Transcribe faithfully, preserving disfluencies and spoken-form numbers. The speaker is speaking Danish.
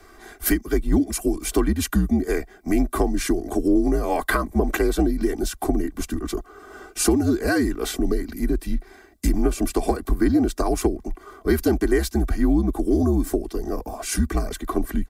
Fem regionsråd står lidt i skyggen af minkkommission, corona og kampen om pladserne i landets kommunalbestyrelser. Sundhed er ellers normalt et af de emner, som står højt på vælgernes dagsorden, og efter en belastende periode med coronaudfordringer og sygeplejerskekonflikt,